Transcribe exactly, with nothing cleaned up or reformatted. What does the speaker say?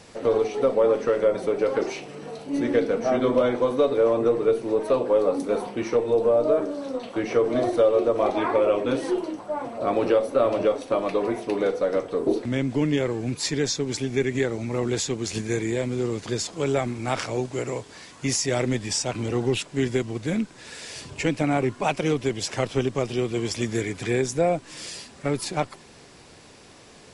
საქართველოში და ყველა ჩვენგანის ოჯახებში სიკეთე მშვიდობა იყოს და დღევანდელ დღეს ულოცავ ყველას დღეს ღვთისმშობლობაა და ღვთისმშობლის ძალა და მადლი ფარავდეს ამ ოჯახს და ამ ოჯახის თამადობით სრულიად საქართველოს. მე მგონია რომ უმცირესობის ლიდერი კი არა უმრავლესობის ლიდერია, იმიტომ რომ დღეს ყველამ ნახა უკვე რომ ისი არმედის საქმე როგორ სკვირდებოდნენ. ჩვენთან არის პატრიოტების, ქართველი პატრიოტების ლიდერი დღეს და რა ვიცი აქ